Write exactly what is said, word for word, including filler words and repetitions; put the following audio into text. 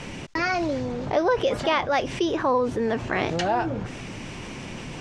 Mommy. Oh, look, it's got like feet holes in the front. Yeah.